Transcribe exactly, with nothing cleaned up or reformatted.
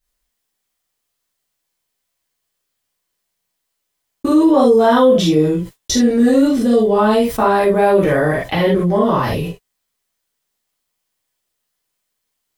Who allowed you to move the Wi-Fi router and why?